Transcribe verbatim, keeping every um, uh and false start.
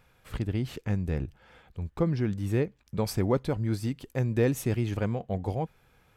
Friedrich Händel. Donc comme je le disais, dans ces Water Music, Händel s'érige vraiment en grand